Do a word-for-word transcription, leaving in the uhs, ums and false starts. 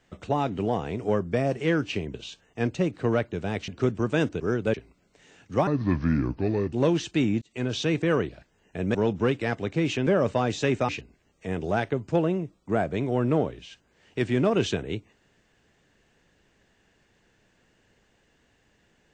a clogged line or bad air chambers, and take corrective action could prevent the drive the vehicle at low speeds in a safe area, and make road brake application verify safe action and lack of pulling, grabbing, or noise. If you notice any,